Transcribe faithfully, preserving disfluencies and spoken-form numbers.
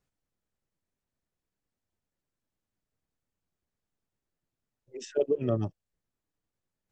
Mi sa donna no.